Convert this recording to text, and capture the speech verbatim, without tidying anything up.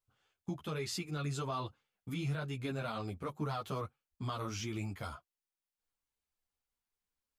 ku ktorej signalizoval výhrady generálny prokurátor Maroš Žilinka.